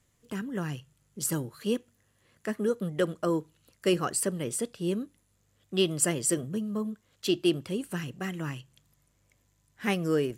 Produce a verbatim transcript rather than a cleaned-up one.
Tám loài giàu khiếp. Các nước Đông Âu, cây họ sâm này rất hiếm. Nhìn dải rừng mênh mông, chỉ tìm thấy vài ba loài. Hai người